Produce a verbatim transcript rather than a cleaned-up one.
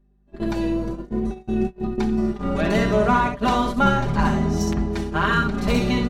Whenever I close my eyes, I'm taking